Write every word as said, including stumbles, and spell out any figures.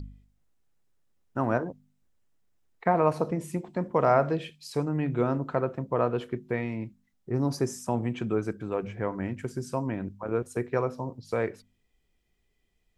Não, ela, cara, ela só tem cinco temporadas. Se eu não me engano, cada temporada acho que tem. Eu não sei se são vinte e dois episódios realmente ou se são menos, mas eu sei que elas são.